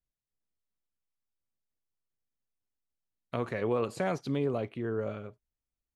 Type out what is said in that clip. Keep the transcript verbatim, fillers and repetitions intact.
Okay, well, it sounds to me like you're uh